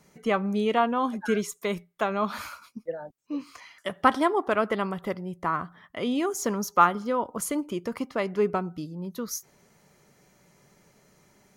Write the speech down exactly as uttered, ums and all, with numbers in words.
ti ammirano, esatto. Ti rispettano. Grazie. Parliamo però della maternità. Io, se non sbaglio, ho sentito che tu hai due bambini, giusto?